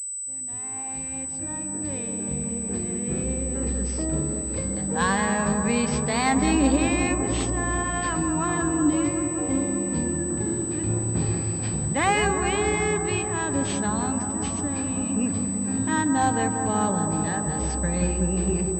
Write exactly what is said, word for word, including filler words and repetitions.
Nights like this, and I'll be standing here with someone new. There will be other songs to sing, another fall, another spring.